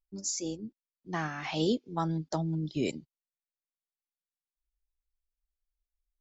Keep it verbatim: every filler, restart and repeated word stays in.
閃拿起運動員